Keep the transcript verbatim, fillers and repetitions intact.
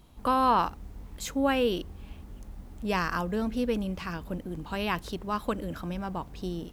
ก็ช่วยอย่าเอาเรื่องพี่ไปนินทาคนอื่นเพราะอย่าคิดว่าคนอื่นเขาไม่มาบอกพี่